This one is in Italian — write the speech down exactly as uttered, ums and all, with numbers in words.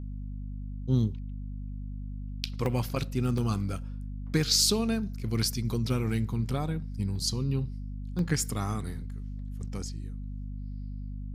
Mm. Provo a farti una domanda. Persone che vorresti incontrare o reincontrare in un sogno? Anche strane, anche fantasia.